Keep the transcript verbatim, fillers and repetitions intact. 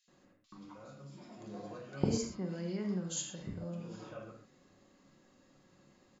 песня военного шофера